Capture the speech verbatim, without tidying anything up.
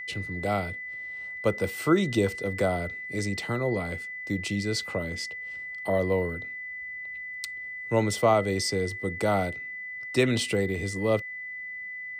from God. But the free gift of God is eternal life through Jesus Christ, our Lord. Romans five eight says, but God demonstrated his love